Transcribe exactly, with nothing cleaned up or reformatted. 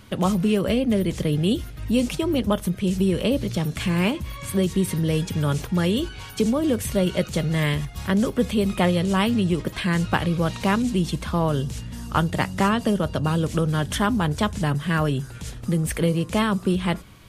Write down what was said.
របស់ vê o a នៅរាត្រីនេះយើងខ្ញុំមានបទសម្ភាសន៍ vê o a ប្រចាំខែស្ដីពីសម្លេងចំនួនថ្មីជាមួយលោកស្រីអ៊ិតចន្ទាអនុប្រធានការិយាល័យនាយកដ្ឋានបរិវត្តកម្ម Digital អន្តរកាលទៅរដ្ឋបាលលោក Donald Trump បានចាប់ផ្ដើមហើយនឹងសេចក្តីរាយការណ៍អំពីហេតុ